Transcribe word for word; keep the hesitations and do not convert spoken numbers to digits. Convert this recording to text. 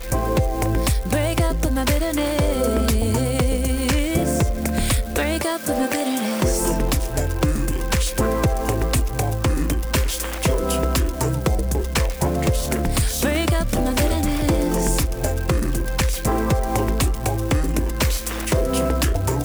Break up with my bitterness. Break up with my bitterness. Break up with my bitterness.